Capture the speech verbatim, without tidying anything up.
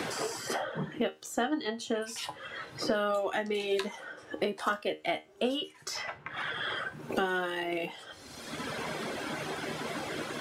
Yep, seven inches. So I made a pocket at eight by